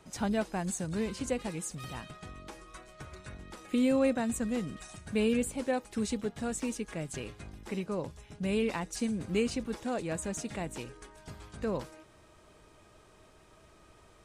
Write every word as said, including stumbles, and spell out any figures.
저녁 방송을 시작하겠습니다. 브이오에이 방송은 매일 새벽 두 시부터 세 시까지, 그리고 매일 아침 네 시부터 여섯 시까지, 또